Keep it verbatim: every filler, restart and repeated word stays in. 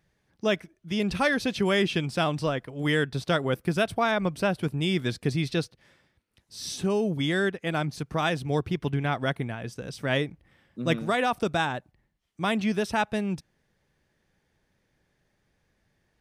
Like, the entire situation sounds, like, weird to start with, because that's why I'm obsessed with Nev, is because he's just so weird, and I'm surprised more people do not recognize this, right? Mm-hmm. Like, right off the bat, mind you, this happened